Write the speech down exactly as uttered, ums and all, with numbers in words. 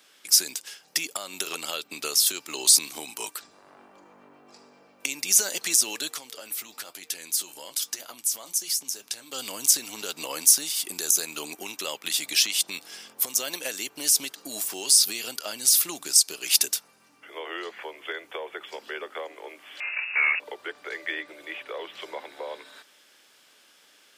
sind. Die anderen halten das für bloßen Humbug. In dieser Episode kommt ein Flugkapitän zu Wort, der am zwanzigsten September neunzehnhundertneunzig in der Sendung Unglaubliche Geschichten von seinem Erlebnis mit U F Os während eines Fluges berichtet. In einer Höhe von zehntausendsechshundert Meter kamen uns Objekte entgegen, die nicht auszumachen waren.